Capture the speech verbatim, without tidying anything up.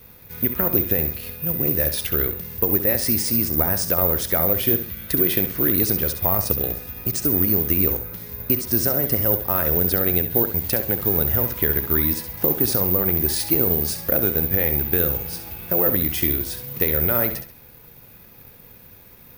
You probably think, no way that's true. But with S E C's Last Dollar Scholarship, tuition free isn't just possible, it's the real deal. It's designed to help Iowans earning important technical and healthcare degrees focus on learning the skills rather than paying the bills. However you choose, day or night,